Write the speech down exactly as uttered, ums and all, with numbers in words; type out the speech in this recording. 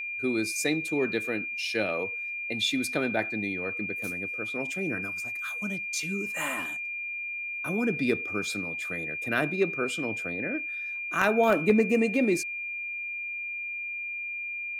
who was same tour, different show. And she was coming back to New York and becoming a personal trainer. And I was like, I want to do that. I want to be a personal trainer. Can I be a personal trainer? I want, gimme, gimme, gimme.